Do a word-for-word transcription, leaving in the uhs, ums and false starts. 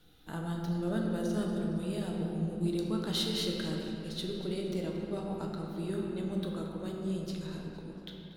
Abantu nibaba nibaza aha mirimo yaabo omu bwire bw'akasheshe kare ekirikureetera kubaho akavuyo n'emotoka kuba nyingi aha ruguuto.